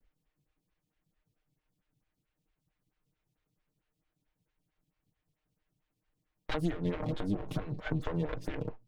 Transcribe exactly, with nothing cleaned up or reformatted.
但是有一个东西就是我看很专业的这个